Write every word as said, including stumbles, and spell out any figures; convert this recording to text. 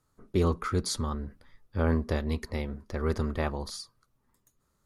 Bill Kreutzmann earned their nickname the Rhythm Devils.